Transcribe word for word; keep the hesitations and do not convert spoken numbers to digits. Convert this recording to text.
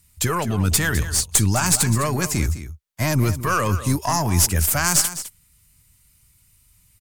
Durable materials to last and grow with you. And with Burrow, you always get fast,